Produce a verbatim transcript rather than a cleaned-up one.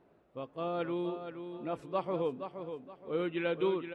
فقالوا نفضحهم ويجلدون